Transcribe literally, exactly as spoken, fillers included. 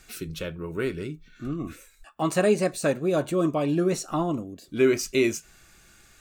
in general, really. Mm. On today's episode, we are joined by Lewis Arnold. Lewis is